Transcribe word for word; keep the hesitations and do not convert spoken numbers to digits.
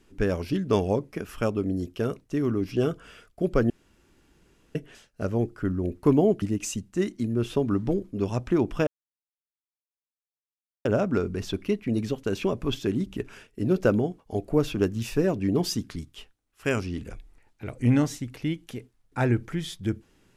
Père Gilles d'Enroc, frère dominicain, théologien, compagnon. Avant que l'on commente, il est cité, il me semble bon de rappeler au préalable ben, ce qu'est une exhortation apostolique et notamment en quoi cela diffère d'une encyclique. Frère Gilles. Alors, une encyclique a le plus de